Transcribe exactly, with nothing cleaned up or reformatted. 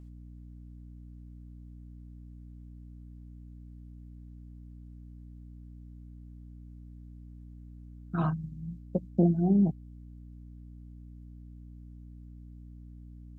아, 그렇구나.